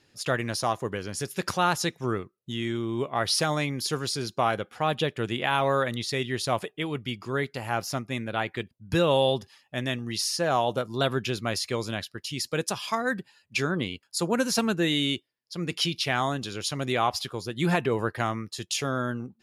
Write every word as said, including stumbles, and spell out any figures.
starting a software business. It's the classic route. You are selling services by the project or the hour, and you say to yourself, it would be great to have something that I could build and then resell that leverages my skills and expertise. But it's a hard journey. So what are the, some of the some of the key challenges or some of the obstacles that you had to overcome to turn